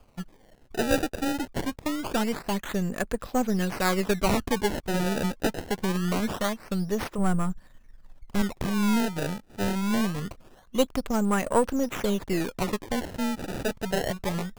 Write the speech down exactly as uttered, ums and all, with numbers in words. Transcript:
With a kind of tickling satisfaction at the cleverness I was about to display in extricating myself from this dilemma, and I never, for a moment, looked upon my ultimate safety as a question susceptible of doubt.